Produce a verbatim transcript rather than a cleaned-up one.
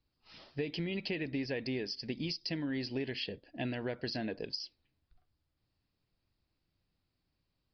They communicated these ideas to the East Timorese leadership and their representatives.